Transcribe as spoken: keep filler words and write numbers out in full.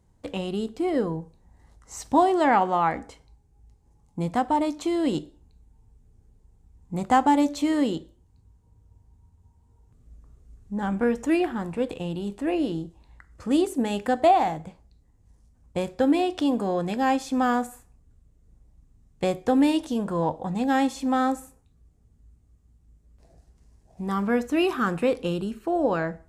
eighty-two. Spoiler alert! ネタバレ注意。ネタバレ注意。Number three hundred eighty-three. Please make a bed. ベッドメイキングをお願いします。ベッドメイキングをお願いします。Number three hundred eighty-four.